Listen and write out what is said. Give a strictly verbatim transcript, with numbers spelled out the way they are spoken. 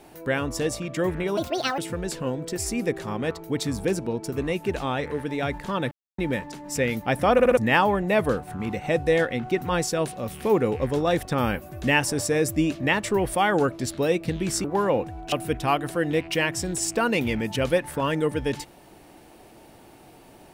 Brown says he drove nearly three hours from his home to see the comet, which is visible to the naked eye over the iconic monument, saying, "I thought it was now or never for me to head there and get myself a photo of a lifetime." NASA says the natural firework display can be seen in the world. Child photographer Nick Jackson's stunning image of it flying over the